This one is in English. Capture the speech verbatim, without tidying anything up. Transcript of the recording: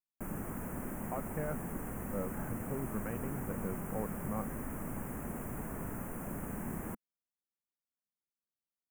podcast of those remaining that have already come out.